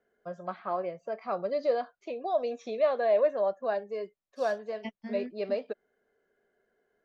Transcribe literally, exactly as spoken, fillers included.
我们什么好脸色看，我们就觉得挺莫名其妙的诶，为什么突然间突然之间没也没